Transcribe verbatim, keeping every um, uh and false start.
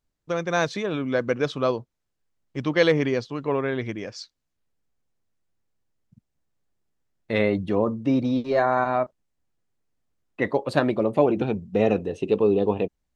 absolutamente nada así, el, el verde azulado. ¿Y tú qué elegirías? ¿Tú qué color elegirías? Eh, yo diría que, co- o sea, mi color favorito es el verde, así que podría coger